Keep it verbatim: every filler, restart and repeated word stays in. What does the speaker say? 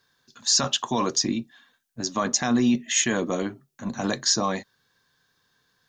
of such quality as Vitaly Scherbo and Alexei